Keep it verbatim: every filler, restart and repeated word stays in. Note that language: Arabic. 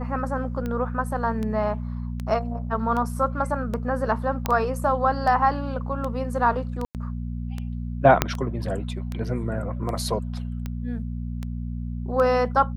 احنا مثلا ممكن نروح مثلا آه، منصات مثلا بتنزل افلام كويسة، ولا هل كله بينزل على اليوتيوب؟ لا مش كله بينزل على اليوتيوب، لازم منصات. مم. وطب